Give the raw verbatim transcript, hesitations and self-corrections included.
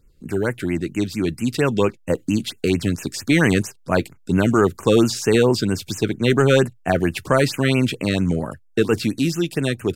directory that gives you a detailed look at each agent's experience, like the number of closed sales in a specific neighborhood, average price range, and more. It lets you easily connect with